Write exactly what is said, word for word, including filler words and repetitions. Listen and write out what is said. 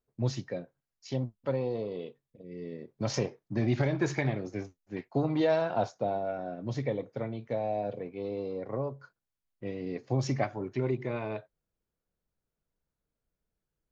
música. Siempre, eh, no sé, de diferentes géneros, desde cumbia hasta música electrónica, reggae, rock, eh, música folclórica.